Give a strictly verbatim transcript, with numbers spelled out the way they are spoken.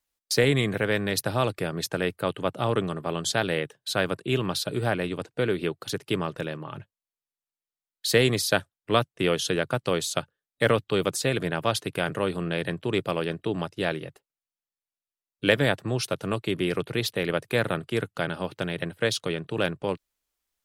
Seiniin revenneistä halkeamista leikkautuvat auringonvalon säleet saivat ilmassa yhä leijuvat pölyhiukkaset kimaltelemaan. Seinissä, lattioissa ja katoissa erottuivat selvinä vastikään roihunneiden tulipalojen tummat jäljet. Leveät mustat nokiviirut risteilivät kerran kirkkaina hohtaneiden freskojen tulen polttoon.